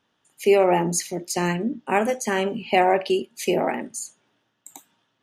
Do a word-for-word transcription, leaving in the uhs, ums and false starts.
Theorems for time are the time hierarchy theorems.